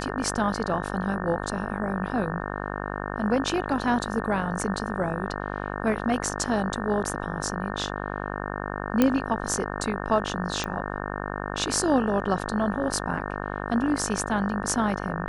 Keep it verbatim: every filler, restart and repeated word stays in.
immediately started off on her walk to her own home, and when she had got out of the grounds into the road, where it makes a turn towards the parsonage, nearly opposite to Podgens' shop, she saw Lord Lufton on horseback, and Lucy standing beside him.